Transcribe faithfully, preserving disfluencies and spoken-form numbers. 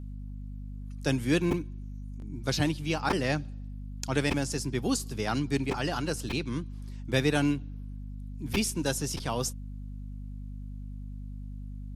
dann würden wahrscheinlich wir alle, oder wenn wir uns dessen bewusst wären, würden wir alle anders leben, weil wir dann wissen, dass es sich aus